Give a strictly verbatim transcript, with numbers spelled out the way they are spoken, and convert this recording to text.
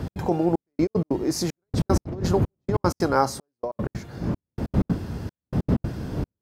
muito comum no período, esses grandes pensadores não podiam assinar suas obras.